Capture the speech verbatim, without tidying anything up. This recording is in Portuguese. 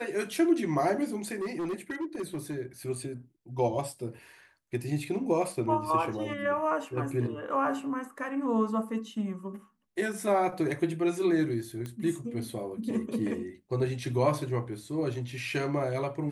Eu te chamo de Mai, mas eu não sei nem, eu nem te perguntei se você, se você gosta, porque tem gente que não gosta, né, de ser Pode, chamado de, eu acho de mais, apelido. eu acho mais carinhoso, afetivo. Exato, é coisa de brasileiro isso. Eu explico pro Sim. pessoal aqui que quando a gente gosta de uma pessoa, a gente chama ela por um